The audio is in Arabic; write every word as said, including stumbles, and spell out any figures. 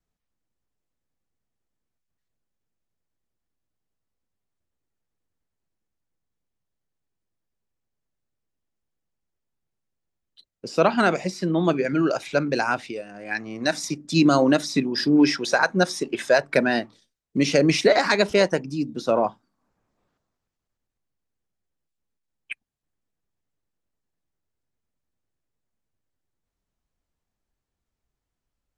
الصراحة أنا بحس إن هما بيعملوا الأفلام بالعافية، يعني نفس التيمة ونفس الوشوش وساعات نفس الإفيهات كمان. مش مش لاقي حاجة فيها تجديد بصراحة.